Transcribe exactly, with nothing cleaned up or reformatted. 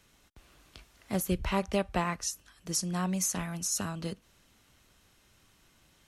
As they packed their bags, the tsunami sirens sounded.